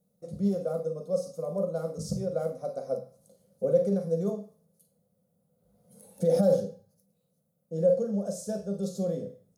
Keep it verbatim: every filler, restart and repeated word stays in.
كبير اللي عند المتوسط في العمر، اللي عند الصغير، اللي عند حتى حد. ولكن احنا اليوم في حاجه الى كل مؤسساتنا الدستوريه